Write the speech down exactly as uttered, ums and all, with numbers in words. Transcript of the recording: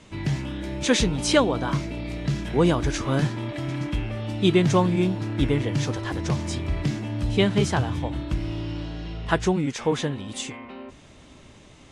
这是你欠我的。我咬着唇，一边装晕一边忍受着他的撞击。天黑下来后，他终于抽身离去。